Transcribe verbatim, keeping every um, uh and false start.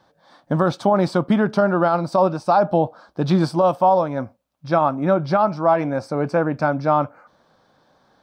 In verse twenty, so Peter turned around and saw the disciple that Jesus loved following him, John. You know, John's writing this, so it's every time John